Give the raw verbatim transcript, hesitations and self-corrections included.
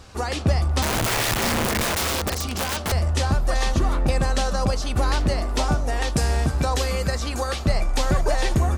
Right back. That she drop that, drop that. And I love the way she pop that, pop that thing. The way that she work that, work that.